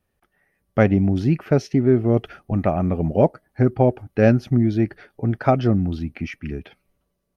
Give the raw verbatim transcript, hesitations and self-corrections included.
Bei dem Musikfestival wird unter anderem Rock, Hip-Hop, Dance Music und Cajun-Musik gespielt.